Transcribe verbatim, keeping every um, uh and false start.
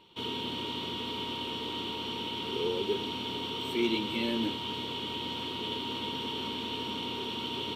Good. Feeding him.